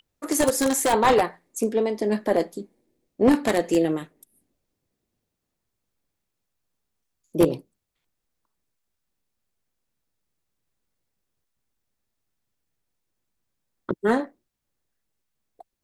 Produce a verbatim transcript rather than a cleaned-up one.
que esa persona sea mala, simplemente no es para ti. No es para ti nomás. Dime. ¿Ah?